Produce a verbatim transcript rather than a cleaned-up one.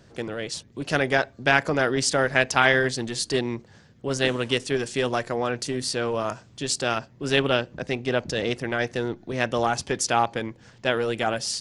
in the race. We kind of got back on that restart, had tires, and just didn't wasn't able to get through the field like I wanted to. So uh, just uh, was able to, I think, get up to eighth or ninth, and we had the last pit stop, and that really got us